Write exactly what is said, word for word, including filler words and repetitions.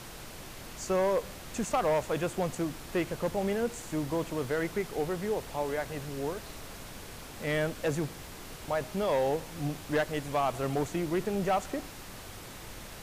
So to start off, I just want to take a couple minutes to go through a very quick overview of how React Native works. And as you might know, React Native apps are mostly written in JavaScript.